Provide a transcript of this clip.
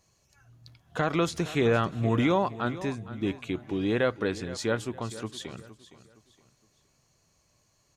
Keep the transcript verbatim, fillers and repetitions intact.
Carlos Tejeda murió antes de que pudiera presenciar su construcción.